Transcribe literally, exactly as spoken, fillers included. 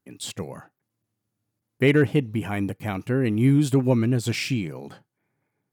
in store. Vader hid behind the counter and used a woman as a shield.